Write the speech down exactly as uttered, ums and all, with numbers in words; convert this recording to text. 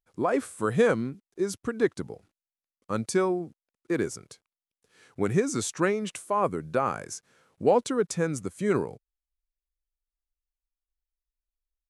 Life for him is predictable, until it isn't. When his estranged father dies, Walter attends the funeral